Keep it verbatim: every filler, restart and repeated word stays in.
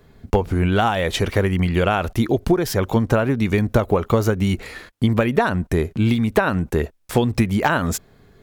un po' più in là e a cercare di migliorarti, oppure se al contrario diventa qualcosa di invalidante, limitante, fonte di ansia.